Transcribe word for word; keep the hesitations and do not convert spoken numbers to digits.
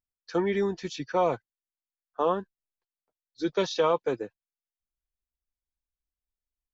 تو میری اون تو چی کار؟ هان؟ زود باش جواب بده.